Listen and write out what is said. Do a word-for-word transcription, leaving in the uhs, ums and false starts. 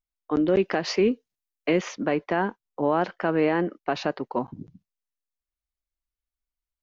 Ondo ikasi, ez baita oharkabean pasatuko.